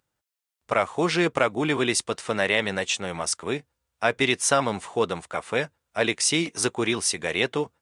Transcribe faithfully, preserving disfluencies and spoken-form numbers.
Прохожие прогуливались под фонарями ночной Москвы, а перед самым входом в кафе Алексей закурил сигарету